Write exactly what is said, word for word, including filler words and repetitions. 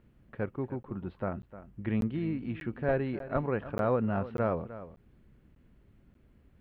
کەرکووک و کوردستان گرنگی ئیشوکاری ئەم ڕێکخراوە ناسراوە